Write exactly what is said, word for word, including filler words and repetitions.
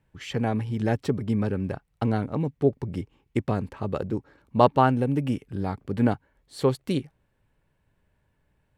ꯁꯅꯥꯃꯍꯤ ꯂꯥꯠꯆꯕꯒꯤ ꯃꯔꯝꯗ ꯑꯉꯥꯡ ꯑꯃ ꯄꯣꯛꯄꯒꯤ ꯏꯄꯥꯟ ꯊꯥꯕ ꯑꯗꯨ ꯃꯄꯥꯟ ꯂꯝꯗꯒꯤ ꯂꯥꯛꯄꯗꯨꯅ ꯁꯣꯁꯇꯤ